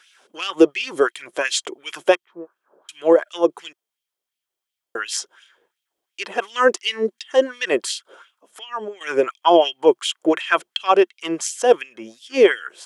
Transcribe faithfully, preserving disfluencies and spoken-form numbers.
while the beaver confessed with affection to more eloquent words. It had learned in ten minutes far more than all books would have taught it in seventy years.